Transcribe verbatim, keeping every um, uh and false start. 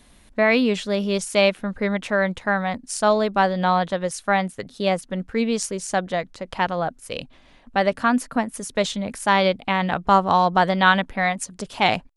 Very usually he is saved from premature interment solely by the knowledge of his friends that he has been previously subject to catalepsy, by the consequent suspicion excited, and, above all, by the non-appearance of decay.